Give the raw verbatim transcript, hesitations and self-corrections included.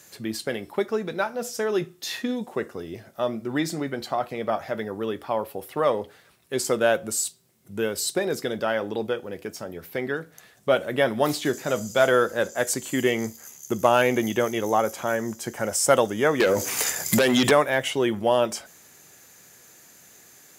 to be spinning quickly, but not necessarily too quickly. Um, the reason we've been talking about having a really powerful throw is so that the, the spin is going to die a little bit when it gets on your finger. But again, once you're kind of better at executing the bind and you don't need a lot of time to kind of settle the yo-yo, then you don't actually want